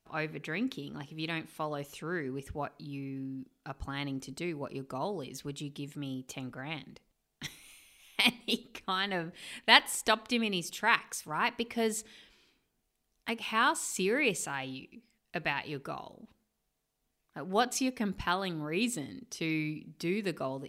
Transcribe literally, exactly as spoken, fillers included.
over drinking? Like if you don't follow through with what you are planning to do, what your goal is, would you give me ten grand? And he kind of, that stopped him in his tracks, right? Because like how serious are you about your goal? Like, what's your compelling reason to do the goal that